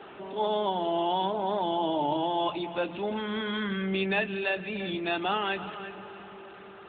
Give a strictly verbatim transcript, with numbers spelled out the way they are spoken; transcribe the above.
طائفة من الذين معك